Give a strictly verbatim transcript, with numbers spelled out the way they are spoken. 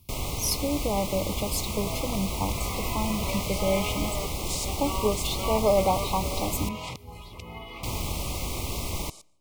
Screwdriver adjustable trimming parts define the configurations, of which there were about half a dozen.